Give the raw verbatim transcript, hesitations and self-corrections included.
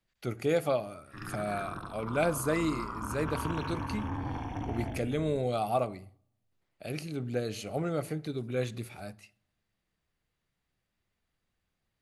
تركيا. ف... فاقول لها ازاي ازاي ده فيلم تركي وبيتكلموا عربي؟ قالت لي دوبلاج. عمري ما فهمت دوبلاج دي في حياتي.